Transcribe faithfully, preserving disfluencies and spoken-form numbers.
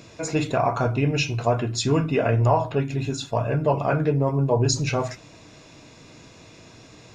Anlässlich der akademischen Tradition, die ein nachträgliches Verändern angenommener wissenschaftlicher